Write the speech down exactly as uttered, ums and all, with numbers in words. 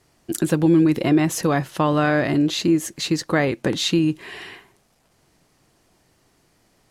There's a woman with M S who I follow, and she's she's great, but she